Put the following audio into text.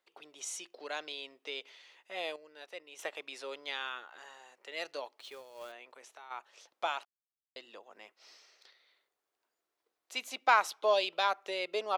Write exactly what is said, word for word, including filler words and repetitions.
quindi sicuramente è un tennista che bisogna eh, tenere d'occhio in questa parte del tabellone. Tsitsipas poi batte Benoit